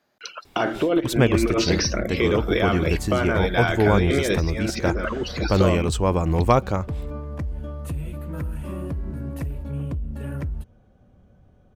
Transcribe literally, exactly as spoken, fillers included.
ôsmego stycznia tego roku podjął decyzję o odwołaniu ze stanowiska pana Jarosława Nowaka.